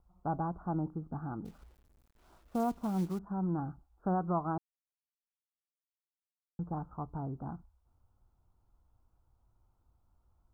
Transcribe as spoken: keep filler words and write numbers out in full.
و بعد همه چیز به هم ریخت. شاید چند روز هم نه. شاید واقعا که از خواب پریدم.